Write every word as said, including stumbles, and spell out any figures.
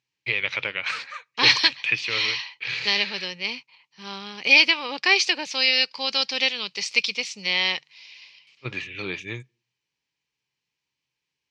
芸な方が多かったりします。なるほどね。あーえーでも若い人がそういう行動を取れるのって素敵ですね。そうですね、そうですね。